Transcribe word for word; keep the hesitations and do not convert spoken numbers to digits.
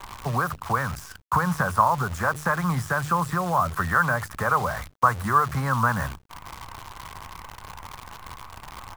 with Quince. Quince has all the jet-setting essentials you'll want for your next getaway, like European linen,